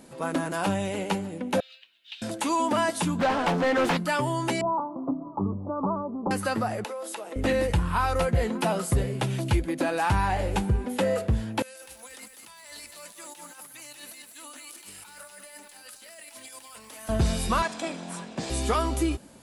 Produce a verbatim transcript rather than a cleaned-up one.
Banana, too much sugar, menos itaumia. That's the vibe, hey, harrow dental say, keep it alive. Hey. Smart kids, strong teeth.